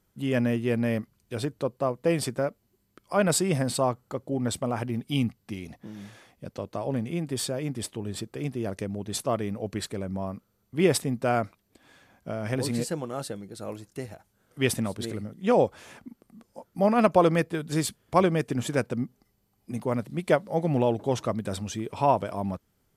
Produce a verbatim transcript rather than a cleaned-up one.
jne, jne. Ja sitten tota, tein sitä aina siihen saakka, kunnes mä lähdin Inttiin. Mm. Ja tota, olin Intissä ja Intissä tulin sitten, Intin jälkeen muutin Stadiin opiskelemaan viestintää. Helsingin... Oliko se semmoinen asia, mikä sä haluaisit tehdä? Viestinnän opiskeleminen. Niin. Joo. Mä oon aina paljon miettinyt, siis paljon miettinyt sitä, että, niin kuin aina, että mikä, onko mulla ollut koskaan mitään semmoisia haaveammatteja.